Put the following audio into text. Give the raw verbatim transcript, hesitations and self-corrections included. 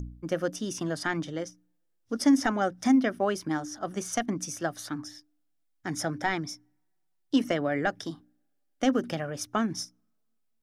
devotees in Los Angeles would send Samuel tender voicemails of the seventies love songs. And sometimes, if they were lucky, they would get a response.